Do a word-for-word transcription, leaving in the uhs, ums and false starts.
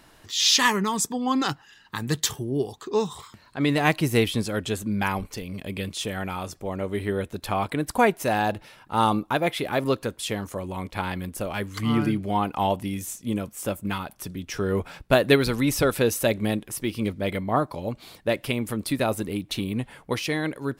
Sharon Osbourne and the talk. Ugh. I mean, the accusations are just mounting against Sharon Osbourne over here at the talk, and it's quite sad. Um, I've actually I've looked up Sharon for a long time, and so I really um, want all these, you know, stuff not to be true. But there was a resurfaced segment, speaking of Meghan Markle, that came from two thousand eighteen, where Sharon re-